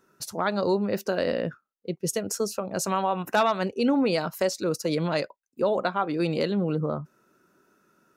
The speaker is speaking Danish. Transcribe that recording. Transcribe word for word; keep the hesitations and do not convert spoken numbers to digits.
restauranter åbne efter øh, et bestemt tidspunkt. Altså man var, der var man endnu mere fastlåst herhjemme, og i, i år, der har vi jo egentlig alle muligheder.